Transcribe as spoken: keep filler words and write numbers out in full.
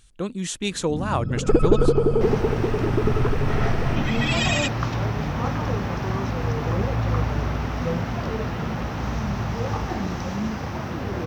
Don't you speak so loud, Mister Phillips.